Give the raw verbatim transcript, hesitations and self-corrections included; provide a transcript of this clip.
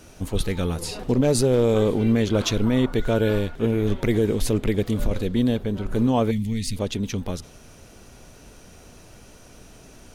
Am fost egalați. Urmează un meci la Cermei pe care o să-l pregătim foarte bine pentru că nu avem voie să facem niciun pas.